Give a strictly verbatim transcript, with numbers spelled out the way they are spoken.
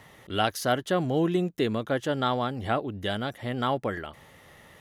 लागसारच्या मौलिंग तेमकाच्या नांवान ह्या उद्यानाक हें नांव पडलां.